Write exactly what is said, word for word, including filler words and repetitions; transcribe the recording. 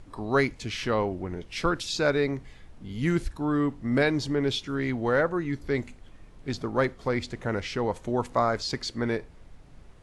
great to show in a church setting, youth group, men's ministry, wherever you think is the right place to kind of show a four, five, six minute